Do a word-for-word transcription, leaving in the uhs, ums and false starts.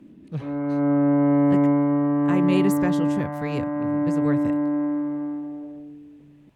Like, I made a special trip for you. Is it worth it?